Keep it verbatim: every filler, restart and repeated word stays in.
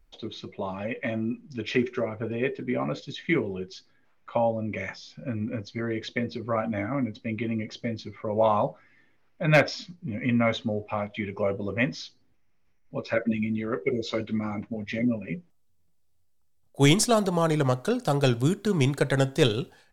of supply, and the chief driver there, to be honest, is fuel. It's coal and gas, and it's very expensive right now, and it's been getting expensive for a while, and that's, you know, in no small part due to global events, what's happening in Europe, but also demand more generally. Queensland மாநில மக்கள் தங்கள் வீட்டு மின் கட்டணத்தில்